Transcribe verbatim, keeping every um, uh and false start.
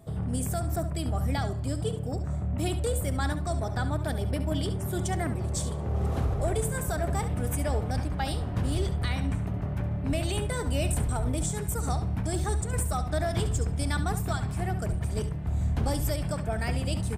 Mission शक्ति महिला उद्योगी को भेटी सेमानक मतामत नेबे बोली सूचना मिली। ओडिशा सरकार कृषि उन्नति पाई bill and Melinda Gates foundation सह दुई हजार सतर चुक्तिनामा स्वाक्षर करथिले। वैषयिक प्रणाली रे